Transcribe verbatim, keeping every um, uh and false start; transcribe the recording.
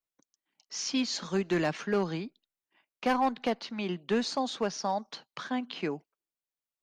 six rue de la Florie, quarante-quatre mille deux cent soixante Princiaux